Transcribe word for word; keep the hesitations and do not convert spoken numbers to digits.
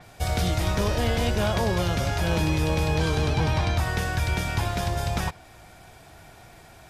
笑顔はわかるよ